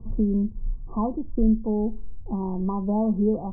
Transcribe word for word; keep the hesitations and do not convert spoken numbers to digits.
zien. Houd het simpel, uh, maar wel heel erg